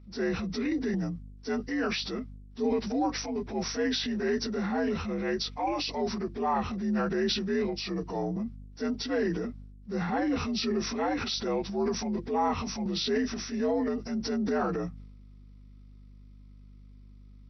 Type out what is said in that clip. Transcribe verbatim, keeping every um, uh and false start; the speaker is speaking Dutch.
Tegen drie dingen. Ten eerste, door het woord van de profetie weten de heiligen reeds alles over de plagen die naar deze wereld zullen komen. Ten tweede, de heiligen zullen vrijgesteld worden van de plagen van de zeven violen. En ten derde,